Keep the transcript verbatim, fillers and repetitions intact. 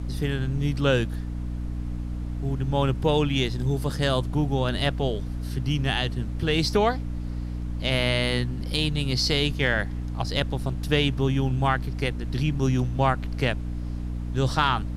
Ze vinden het niet leuk. Hoe de monopolie is en hoeveel geld Google en Apple verdienen uit hun Play Store. En één ding is zeker, als Apple van twee biljoen market cap naar drie biljoen market cap wil gaan,